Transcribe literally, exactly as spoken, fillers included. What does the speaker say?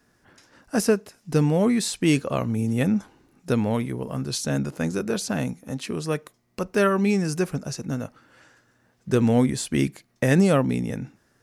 I said, the more you speak Armenian, the more you will understand the things that they're saying. And she was like, but their Armenian is different. I said, no, no. The more you speak any Armenian,